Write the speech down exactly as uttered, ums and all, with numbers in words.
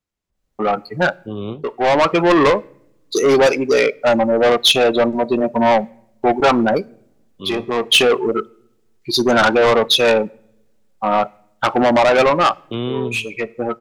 আর কি, হ্যাঁ। তো ও আমাকে বললো যে এইবার ঈদে মানে এবার হচ্ছে জন্মদিনে কোনো প্রোগ্রাম নাই, যেহেতু হচ্ছে ওর কিছুদিন আগে ওর হচ্ছে আহ ঠাকুমা মারা গেল না, সেক্ষেত্রে